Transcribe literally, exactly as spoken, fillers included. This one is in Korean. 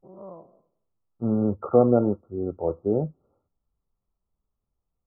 음, 그러면 그 뭐지?